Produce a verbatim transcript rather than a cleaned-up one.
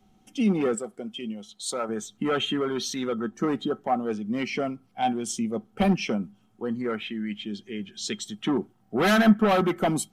fifteen years of continuous service, he or she will receive a gratuity upon resignation and receive a pension when he or she reaches age sixty-two. Where an employee becomes